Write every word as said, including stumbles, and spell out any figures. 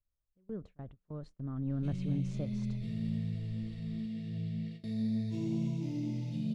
They will try to force them on you unless you insist.